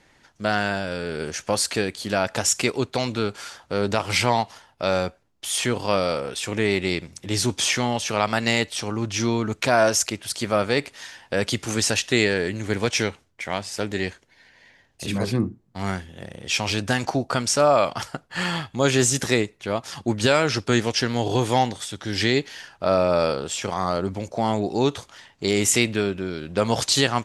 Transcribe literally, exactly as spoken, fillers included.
Ben, euh, je pense que qu'il a casqué autant de euh, d'argent euh, sur euh, sur les, les les options, sur la manette, sur l'audio, le casque et tout ce qui va avec, euh, qu'il pouvait s'acheter euh, une nouvelle voiture. Tu vois, c'est ça le délire. Et je pense, J'imagine. ouais, et changer d'un coup comme ça, moi j'hésiterais, tu vois. Ou bien je peux éventuellement revendre ce que j'ai euh, sur un, le Bon Coin ou autre et essayer de, de- d'amortir un